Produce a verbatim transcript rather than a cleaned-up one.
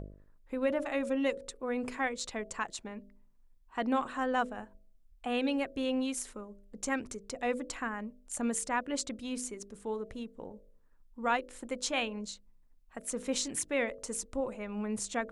who would have overlooked or encouraged her attachment, had not her lover, aiming at being useful, attempted to overturn some established abuses before the people, ripe for the change, had sufficient spirit to support him when struggling